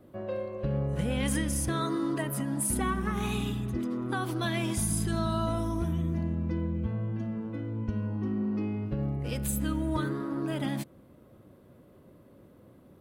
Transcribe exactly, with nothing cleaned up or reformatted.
There's a song that's inside of my soul. It's the one that I've